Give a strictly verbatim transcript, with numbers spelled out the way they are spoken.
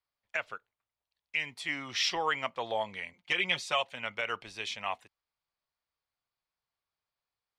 effort into shoring up the long game, getting himself in a better position off the